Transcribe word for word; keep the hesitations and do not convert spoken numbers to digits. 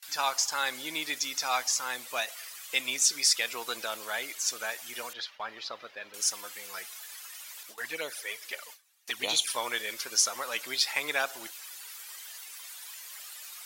detox time, you need a detox time, but it needs to be scheduled and done right so that you don't just find yourself at the end of the summer being like, where did our faith go? Did we yeah. just phone it in for the summer? Like, we just hang it up and we